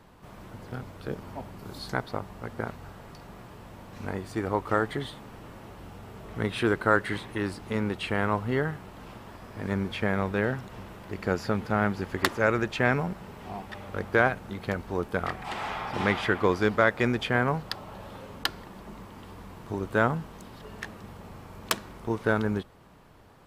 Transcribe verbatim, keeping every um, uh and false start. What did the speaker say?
That's it. Oh, it snaps off like that. Now you see the whole cartridge. Make sure the cartridge is in the channel here and in the channel there, because sometimes if it gets out of the channel like that, you can't pull it down. So make sure it goes in back in the channel. Pull it down. Pull it down in the